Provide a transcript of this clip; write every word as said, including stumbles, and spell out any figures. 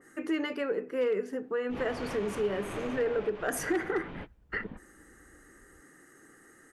que tiene que, que se pueden feas sus encías, no sé lo que pasa.